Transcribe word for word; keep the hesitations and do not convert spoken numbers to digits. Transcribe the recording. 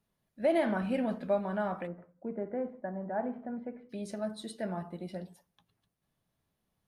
Venemaa hirmutab oma naabreid, kuid ei tee seda nende alistamiseks piisavalt süstemaatiliselt.